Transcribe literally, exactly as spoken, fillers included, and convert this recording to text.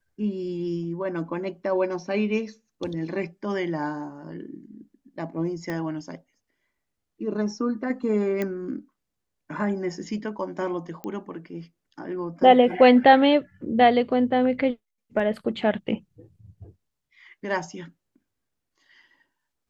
y bueno, conecta Buenos Aires con el resto de la, la provincia de Buenos Aires. Y resulta que, mm, ay, necesito contarlo, te juro, porque es algo tan, Dale, tan... cuéntame, dale, cuéntame que para escucharte. Gracias.